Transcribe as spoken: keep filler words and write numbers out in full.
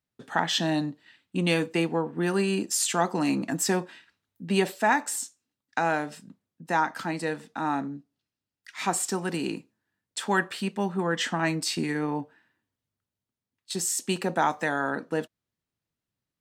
depression, you know, they were really struggling. And so the effects of that kind of um, hostility toward people who are trying to just speak about their lived